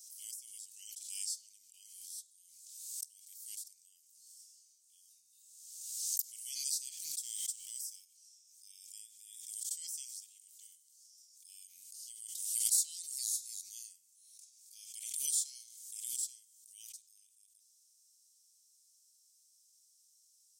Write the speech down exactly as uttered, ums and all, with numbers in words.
Bertha was around today signing Bibles, um, I'd be first in line. Um, but when this happened to, to Luther, uh, there, there, there were two things that he would do. Um, he would he would sign his, his name, uh, but he'd also he'd also write. Uh,